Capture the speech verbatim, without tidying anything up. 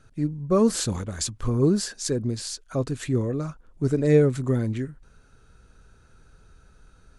"You both saw it, I suppose," said Miss Altifiorla, with an air of grandeur.